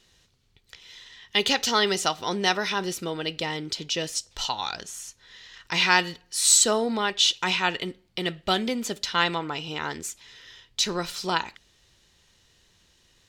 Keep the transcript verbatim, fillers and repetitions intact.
I kept telling myself I'll never have this moment again to just pause. I had so much, I had an, an abundance of time on my hands to reflect.